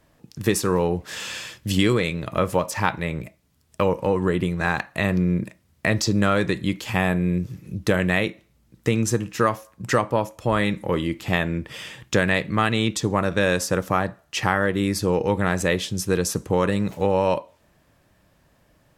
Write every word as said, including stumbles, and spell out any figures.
visceral viewing of what's happening or, or reading that, and and to know that you can donate things at a drop drop off point, or you can donate money to one of the certified charities or organizations that are supporting, or